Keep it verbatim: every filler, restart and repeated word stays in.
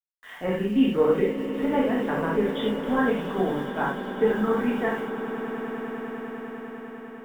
È ridicolo, se lei pensa a una percentuale di colpa per non risa...